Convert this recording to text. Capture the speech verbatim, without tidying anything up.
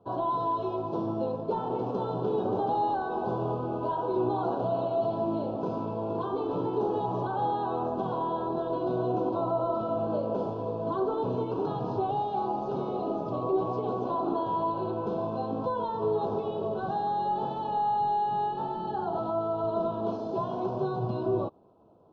Time, there's gotta be something more, gotta be more than this. I need a little less hard time, I need a little more bliss. I'm gonna take my chances, taking a chance I might find what I'm looking for. There's gotta be something more.